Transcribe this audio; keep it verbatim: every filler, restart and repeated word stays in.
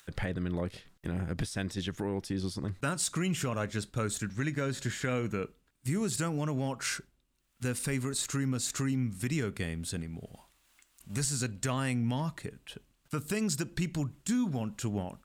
they pay them in like, you know, a percentage of royalties or something. That screenshot I just posted really goes to show that viewers don't want to watch their favorite streamer stream video games anymore. This is a dying market. The things that people do want to watch